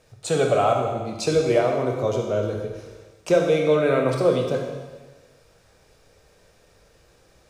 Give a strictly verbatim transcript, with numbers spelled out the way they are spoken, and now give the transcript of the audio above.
celebrarlo, quindi celebriamo le cose belle che, che avvengono nella nostra vita.